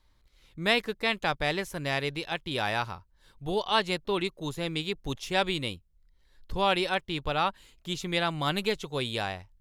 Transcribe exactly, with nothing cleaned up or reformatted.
में इक घैंटा पैह्‌लें सनैरे दी हट्टी आया हा, बो अजें तोड़ी कुसै मिगी पुच्छेआ बी नेईं। थुआढ़ी हट्टी परा किश मेरा मन गै चकोई 'आ ऐ।